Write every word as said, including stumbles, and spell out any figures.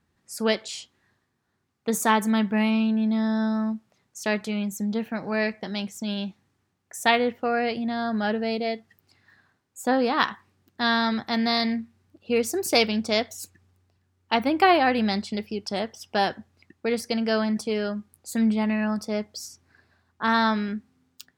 switch the sides of my brain, you know, start doing some different work that makes me excited for it, you know, motivated. So yeah, um, and then here's some saving tips. I think I already mentioned a few tips, but we're just going to go into some general tips. Um,